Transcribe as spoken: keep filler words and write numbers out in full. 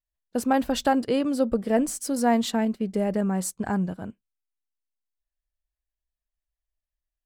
dass mein Verstand ebenso begrenzt zu sein scheint wie der der meisten anderen.